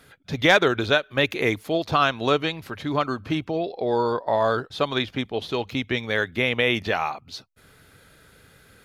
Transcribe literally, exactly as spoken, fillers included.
Together, does that make a full-time living for two hundred people, or are some of these people still keeping their game A jobs?